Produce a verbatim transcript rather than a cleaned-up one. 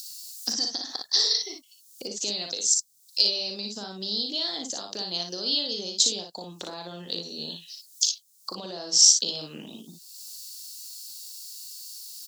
Es que mira, pues, eh, mi familia estaba planeando ir y de hecho ya compraron el, como las, eh,